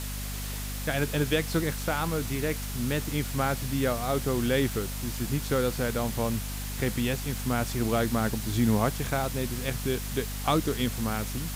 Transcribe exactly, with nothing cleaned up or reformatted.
Ja, en het, en het werkt dus ook echt samen direct met de informatie die jouw auto levert. Dus het is niet zo dat zij dan van G P S-informatie gebruik maken om te zien hoe hard je gaat. Nee, het is echt de, de auto-informatie.